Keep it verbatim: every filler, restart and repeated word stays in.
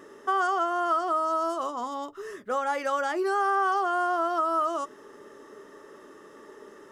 ロライロライラ